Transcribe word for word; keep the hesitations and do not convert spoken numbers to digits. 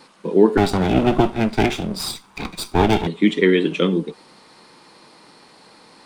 but workers on the illegal plantations got exploited and huge areas of jungle.